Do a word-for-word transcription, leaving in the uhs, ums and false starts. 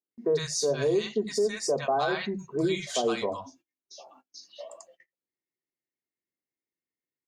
des Verhältnisses der beiden Briefschreiber.